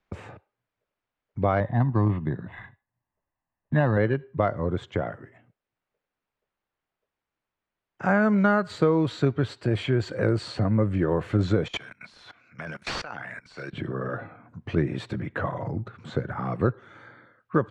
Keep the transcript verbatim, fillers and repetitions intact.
by Ambrose Bierce. Narrated by Otis Jiry. I am not so superstitious as some of your physicians, men of science, as you are pleased to be called, said Haaver,